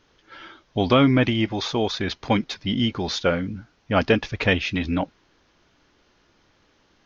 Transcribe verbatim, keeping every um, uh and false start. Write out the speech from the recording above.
Although medieval sources point to the eagle stone, the identification is not.